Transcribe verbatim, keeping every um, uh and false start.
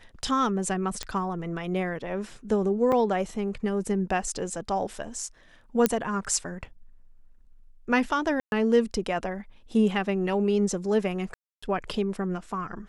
Tom, as I must call him in my narrative, though the world, I think, knows him best as Adolphus, was at Oxford. My father and I lived together, he having no means of living except what came from the farm.